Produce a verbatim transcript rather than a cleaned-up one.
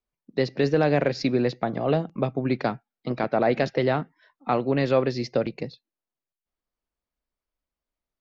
Després de la Guerra Civil espanyola va publicar, en català i castellà, algunes obres històriques.